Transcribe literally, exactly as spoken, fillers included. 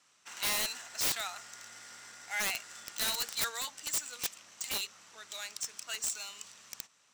and a straw. Alright, now with your rolled pieces of tape, we're going to place them